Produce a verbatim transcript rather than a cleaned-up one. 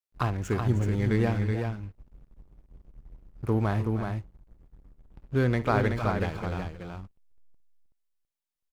อ่านหนังสือพิมพ์มันหรือยังหรือยังรู้ไหมรู้ไหมเรื่องนั้นกลายเป็นข่าวใหญ่ไปแล้ว